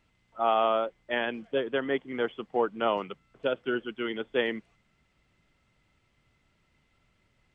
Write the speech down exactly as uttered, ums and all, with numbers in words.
uh, and they're, they're making their support known. The protesters are doing the same.